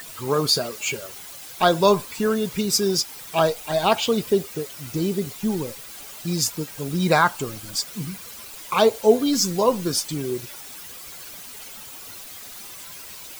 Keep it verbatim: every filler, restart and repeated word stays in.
gross-out show. I love period pieces. I, I actually think that David Hewlett, he's the, the lead actor in this. Mm-hmm. I always love this dude.